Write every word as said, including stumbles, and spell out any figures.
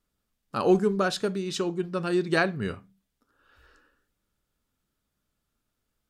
Ha, o gün başka bir işe o günden hayır gelmiyor.